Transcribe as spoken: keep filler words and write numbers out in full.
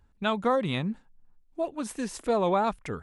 Now, Guardian, what was this fellow after?